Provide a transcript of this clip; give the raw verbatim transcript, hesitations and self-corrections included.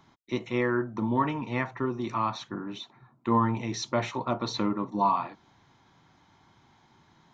It aired the morning after the Oscars during a special episode of Live!